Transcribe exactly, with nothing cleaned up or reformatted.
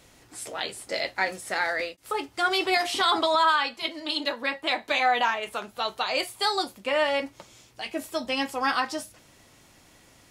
sliced it. I'm sorry. It's like Gummy Bear Shambhala. I didn't mean to rip their paradise. I'm so sorry. It still looks good. I can still dance around. I just...